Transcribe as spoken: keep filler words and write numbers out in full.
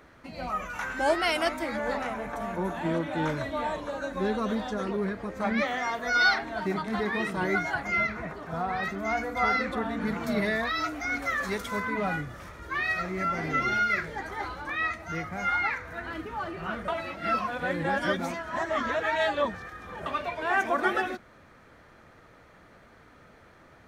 बहुत मेहनत थी, बहुत मेहनत थी। ओके ओके, देखो अभी चालू है पतंग। खिड़की देखो साइज, छोटी छोटी खिड़की है, ये छोटी वाली और ये बड़ी वाली, देखा।